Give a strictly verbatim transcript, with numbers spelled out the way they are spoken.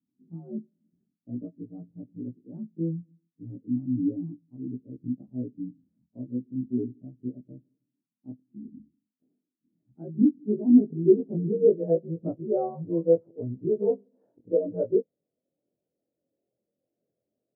Zeit, weil Gott gesagt hat, hey, das Erste gehört immer mir, habe ich euch nicht behalten, aus euch Botschaft für etwas abgeben. Als nicht besonders religiöse Familie gelten Maria, Josef und Jesus, der unterwegs